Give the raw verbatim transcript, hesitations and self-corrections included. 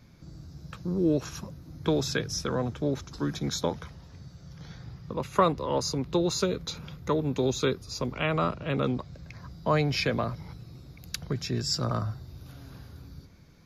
dwarf Dorsets. They're on a dwarfed rooting stock. At the front are some Dorset, Golden Dorset, some Anna, and an Einschemmer, which is uh,